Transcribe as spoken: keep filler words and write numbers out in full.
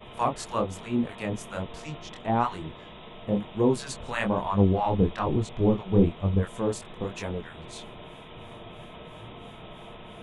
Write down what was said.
Foxgloves leaned against the pleached alley, and roses clamor on a wall that doubtless bore the weight of their first progenitors.